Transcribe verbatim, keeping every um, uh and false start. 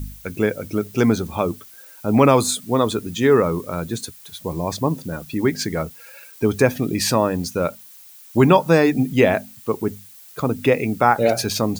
a, gl- a gl- glimmers of hope. And when I was when I was at the Giro uh, just to, just well last month now, a few weeks ago, there was definitely signs that we're not there yet, but we're kind of getting back yeah. to some